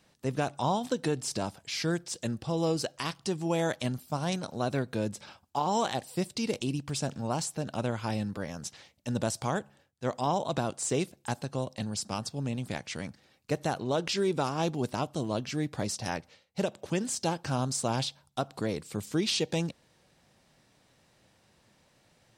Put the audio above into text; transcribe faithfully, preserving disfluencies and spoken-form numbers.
They've got all the good stuff, shirts and polos, activewear, and fine leather goods, all at fifty to eighty percent less than other high-end brands. And the best part? They're all about safe, ethical, and responsible manufacturing. Get that luxury vibe without the luxury price tag. Hit up quince.com slash upgrade for free shipping.